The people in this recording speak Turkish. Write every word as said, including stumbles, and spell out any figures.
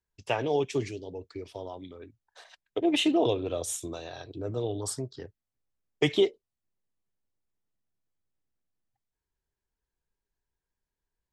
Bir tane o çocuğuna bakıyor falan böyle. Böyle bir şey de olabilir aslında yani. Neden olmasın ki? Peki